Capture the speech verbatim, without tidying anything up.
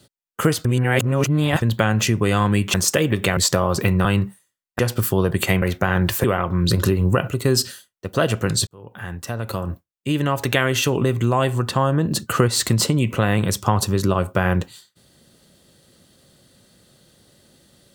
Chris Pamina ignored Neaphan's band Tubeway Army and stayed with Gary Stars in nine, just before they became Gary's band for two albums, including Replicas, The Pleasure Principle, and Telecon. Even after Gary's short-lived live retirement, Chris continued playing as part of his live band,